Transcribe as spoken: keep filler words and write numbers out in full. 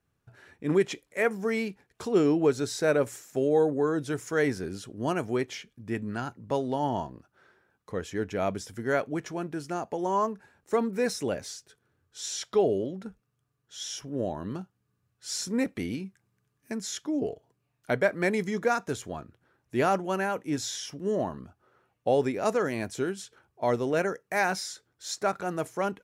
in which every clue was a set of four words or phrases, one of which did not belong. Of course, your job is to figure out which one does not belong from this list: scold, swarm, snippy, and school. I bet many of you got this one. The odd one out is swarm. All the other answers are the letter S stuck on the front